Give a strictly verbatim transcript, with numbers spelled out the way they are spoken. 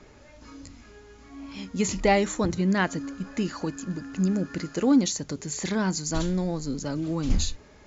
Если ты айфон двенадцать и ты хоть бы к нему притронешься, то ты сразу занозу загонишь.